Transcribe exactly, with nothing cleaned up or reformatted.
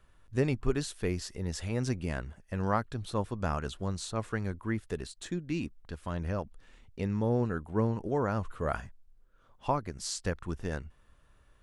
Then he put his face in his hands again and rocked himself about as one suffering a grief that is too deep to find help in moan or groan or outcry. Hawkins stepped within.